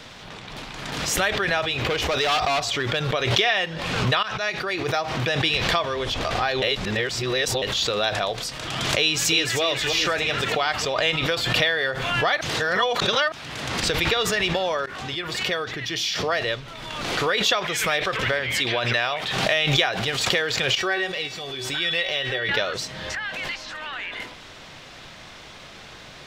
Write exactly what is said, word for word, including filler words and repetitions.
Sniper now being pushed by the Ostrupen, but again, not that great without them being at cover, which I and there's Helios, so that helps. A C as well, just shredding up the Quaxel, and Universal Carrier, right? So if he goes anymore, the Universal Carrier could just shred him. Great shot with the Sniper up to Baron C one now. And yeah, the Universal Carrier is going to shred him, and he's going to lose the unit, and there he goes.